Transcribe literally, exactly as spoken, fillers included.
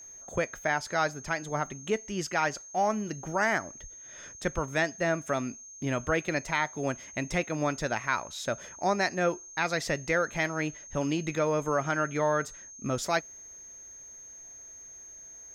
quick, fast guys. The Titans will have to get these guys on the ground to prevent them from, you know, breaking a tackle and, and taking one to the house. So on that note, as I said, Derrick Henry, he'll need to go over one hundred yards, most likely.